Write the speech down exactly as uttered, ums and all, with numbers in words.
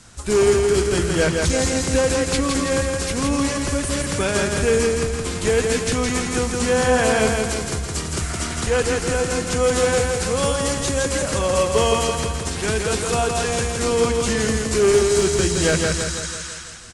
Tylko ten jak kiedy czuję, czuję bez skarpety. Kiedy czuję to wiem. Kiedy wtedy czuję, czuję Ciebie obok. Kiedy odchodzę wrócił tylko ten jak